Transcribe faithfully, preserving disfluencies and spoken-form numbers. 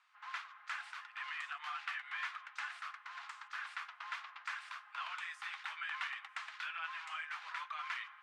Now listen, come in. Tell me my look rock me.